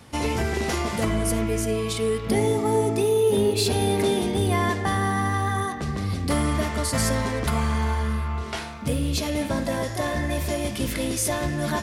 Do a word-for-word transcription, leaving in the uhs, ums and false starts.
Dans un baiser je te redis, chérie, il n'y a pas de vacances sans toi. Déjà le vent d'automne, les feuilles qui frissonnent me rappellent